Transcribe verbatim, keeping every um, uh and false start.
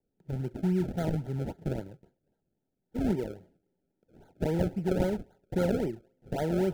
when the key is found in this planet. Here we go. Follow us, you guys. Say, follow us